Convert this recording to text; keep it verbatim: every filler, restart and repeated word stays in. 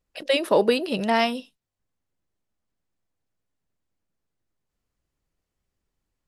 cái tiếng phổ biến hiện nay.